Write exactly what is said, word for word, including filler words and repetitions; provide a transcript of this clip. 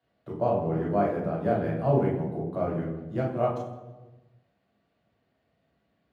Palmuöljy vaihdetaan jälleen auringonkukkakaljun ja